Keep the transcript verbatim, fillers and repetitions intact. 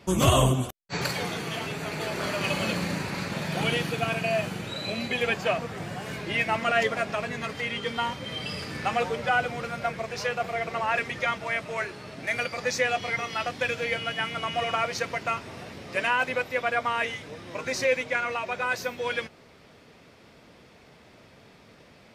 പോലീസുകാരുടെ മുമ്പിൽ വെച്ച് ഈ നമ്മളെ ഇവിടെ തടഞ്ഞു നിർത്തിയിരിക്കുന്ന നമ്മൾ കുഞ്ചാലുമൂട് നിന്നും പ്രതിഷേധ പ്രകടനം ആരംഭിക്കാൻ പോയപ്പോൾ നിങ്ങൾ പ്രതിഷേധ പ്രകടനം നടത്തരുത് എന്ന് ഞങ്ങൾ നമ്മളോട് ആവശ്യപ്പെട്ട ജനാധിപത്യപരമായി പ്രതിഷേധിക്കാനുള്ള അവകാശം പോലും